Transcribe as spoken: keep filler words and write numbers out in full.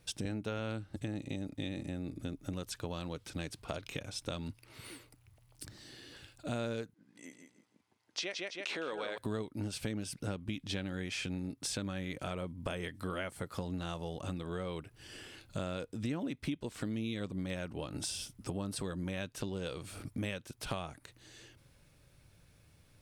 stand uh, and, and, and, and let's go on with tonight's podcast. Um, uh, Jack, Jack, Jack Kerouac wrote in his famous uh, Beat Generation semi-autobiographical novel On the Road, uh, the only people for me are the mad ones, the ones who are mad to live, mad to talk,